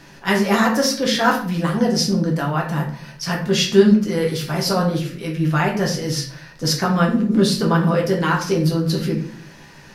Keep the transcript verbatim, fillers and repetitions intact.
Also er hat es geschafft, wie lange das nun gedauert hat. Es hat bestimmt, ich weiß auch nicht, wie weit das ist. Das kann man, müsste man heute nachsehen, so und so viel.